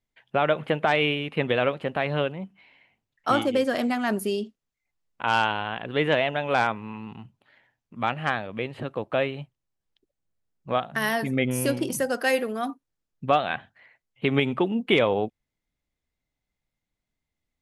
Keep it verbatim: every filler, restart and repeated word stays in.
lao động chân tay, thiên về lao động chân tay hơn ấy. Ơ thế Thì bây giờ em đang làm gì? à bây giờ em đang làm bán hàng ở bên sơ cầu cây ấy. Vâng, À, thì siêu mình thị Circle K đúng không? vâng ạ. Thì mình cũng kiểu